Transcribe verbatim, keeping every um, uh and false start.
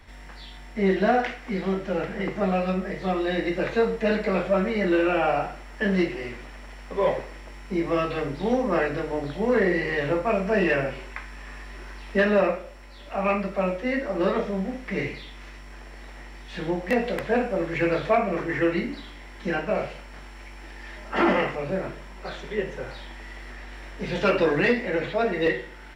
Et là, ils vont, ils vont, ils vont l'invitation telle que la famille leur a indiqué. Bon. Ils vont d'un coup, d'un bon coup, et repartent d'ailleurs. Et alors, avant de partir, on leur offre un bouquet. Ce bouquet est offert par une jeune femme, la plus jolie, qui l'embrasse. Ah, c'est bien ça. Il se sont tournés, et le soir, il est